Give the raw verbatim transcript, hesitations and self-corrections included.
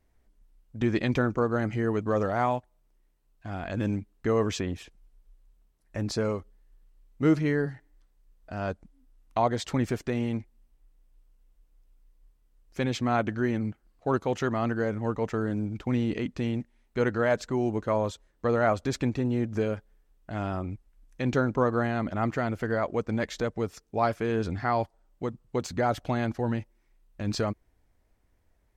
do the intern program here with Brother Al, uh, and then go overseas. And so move here, uh, August twenty fifteen, finish my degree in horticulture, my undergrad in horticulture in twenty eighteen, go to grad school because Brother Al's discontinued the um, intern program, and I'm trying to figure out what the next step with life is and how, what what's God's plan for me. And so I'm